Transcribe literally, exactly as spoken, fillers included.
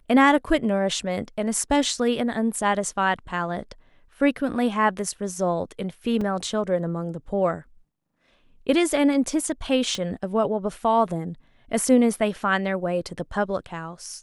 Inadequate nourishment, and especially an unsatisfied palate, frequently have this result in female children among the poor. It is an anticipation of what will befall them as soon as they find their way to the public house.